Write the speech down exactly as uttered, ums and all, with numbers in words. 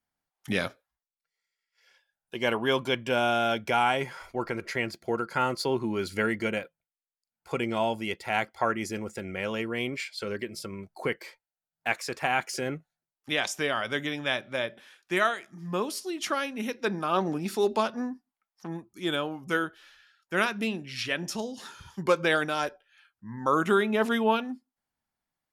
Yeah. They got a real good uh, guy working the transporter console who is very good at putting all the attack parties in within melee range. So they're getting some quick X attacks in. Yes, they are. They're getting that, that they are mostly trying to hit the non-lethal button. From, you know, they're, they're not being gentle, but they're not murdering everyone.